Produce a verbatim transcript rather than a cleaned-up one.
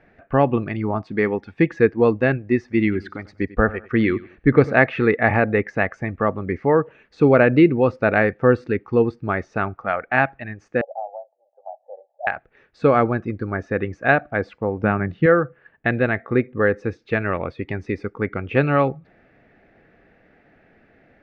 problem and you want to be able to fix it, well, then this video is going to be perfect for you, because actually I had the exact same problem before. So what I did was that I firstly closed my SoundCloud app and instead I went into my settings app. So I went into my settings app, I scrolled down in here, and then I clicked where it says general, as you can see. So click on general.